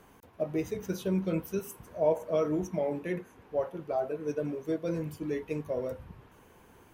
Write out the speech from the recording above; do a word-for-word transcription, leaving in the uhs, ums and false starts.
A basic system consists of a roof-mounted water bladder with a movable insulating cover.